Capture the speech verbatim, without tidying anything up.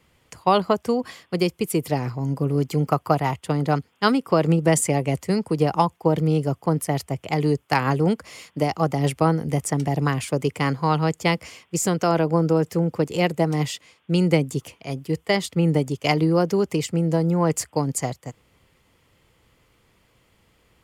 hallható, hogy egy picit ráhangolódjunk a karácsonyra. Amikor mi beszélgetünk, ugye akkor még a koncertek előtt állunk, de adásban december másodikán hallhatják, viszont arra gondoltunk, hogy érdemes mindegyik együttest, mindegyik előadót és mind a nyolc koncertet